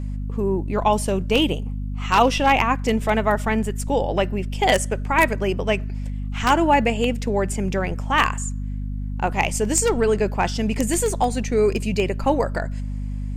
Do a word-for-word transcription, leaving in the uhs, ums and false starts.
who you're also dating. How should I act in front of our friends at school? Like, we've kissed, but privately, but like, how do I behave towards him during class? Okay, so this is a really good question because this is also true if you date a coworker.